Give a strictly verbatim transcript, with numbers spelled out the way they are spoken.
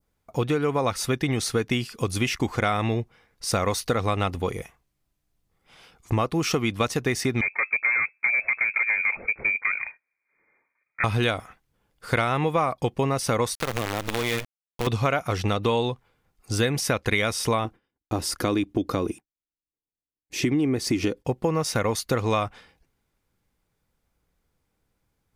Oddeľovala svätyňu svätých od zvyšku chrámu, sa roztrhla na dvoje. V Matúšovi dvadsiatej siedmej A hľa, chrámová opona sa roztrhla na dvoje, od hora až nadol, zem sa triasla a skaly pukali. Všimnime si, že opona sa roztrhla